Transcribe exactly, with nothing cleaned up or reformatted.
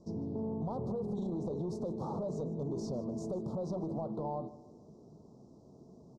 My prayer for you is that you'll stay present in this sermon. Stay present with what God